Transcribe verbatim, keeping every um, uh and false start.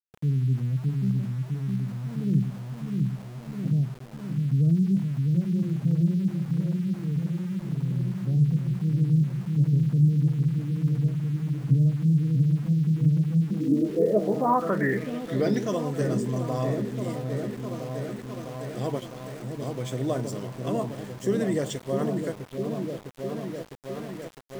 O daha tabii güvenlik alanında en azından daha iyi, daha baş, daha başarılı aynı zamanda. Ama şöyle de bir gerçek var. Hani birkaç